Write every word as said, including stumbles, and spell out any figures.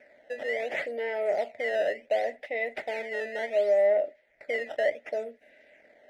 Rationale operated by Cayetano Navarro Prefect of